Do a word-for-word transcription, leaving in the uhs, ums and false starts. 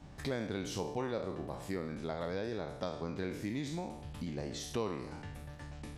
Mezcla entre el sopor y la preocupación, entre la gravedad y el hartazgo, entre el cinismo y la historia.